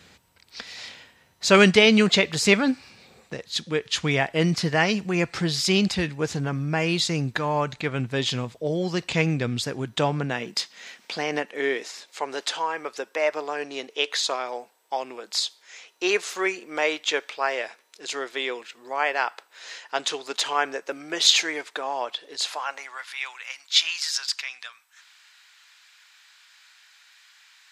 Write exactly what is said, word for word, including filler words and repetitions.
So in Daniel chapter seven, that's which we are in today, we are presented with an amazing God-given vision of all the kingdoms that would dominate planet Earth from the time of the Babylonian exile onwards. Every major player is revealed right up until the time that the mystery of God is finally revealed in Jesus' kingdom.